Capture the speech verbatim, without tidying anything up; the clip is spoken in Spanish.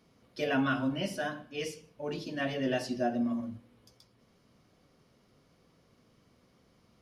que la mahonesa es originaria de la ciudad de Mahón.